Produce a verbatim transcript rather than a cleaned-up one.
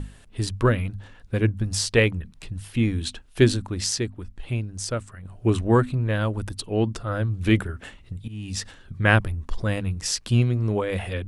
His brain, that had been stagnant, confused, physically sick with pain and suffering, was working now with its old-time vigor and ease, mapping, planning, scheming the way ahead,